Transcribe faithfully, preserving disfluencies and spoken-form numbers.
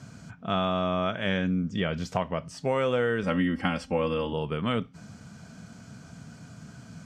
Uh, and yeah, just talk about the spoilers. I mean, we kind of spoiled it a little bit.